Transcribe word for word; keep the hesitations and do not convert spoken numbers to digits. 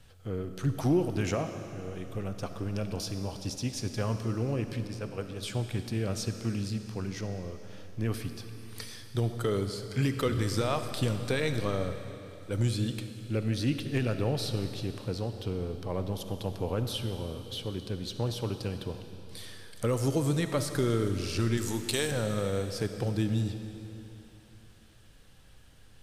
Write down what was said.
Euh, plus court déjà, euh, école intercommunale d'enseignement artistique, c'était un peu long et puis des abréviations qui étaient assez peu lisibles pour les gens euh, néophytes. Donc euh, l'école des arts qui intègre euh, la musique. La musique et la danse euh, qui est présente euh, par la danse contemporaine sur, euh, sur l'établissement et sur le territoire. Alors vous revenez parce que je l'évoquais, euh, cette pandémie